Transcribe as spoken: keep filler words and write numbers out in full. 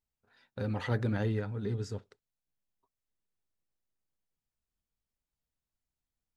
آه، مرحلة جامعية ولا ايه بالظبط؟